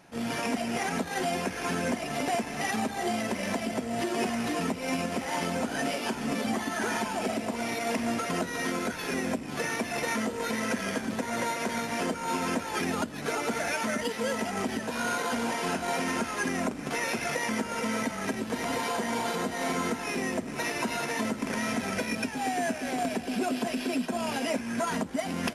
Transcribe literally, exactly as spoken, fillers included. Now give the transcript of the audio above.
You're taking God, it's Friday.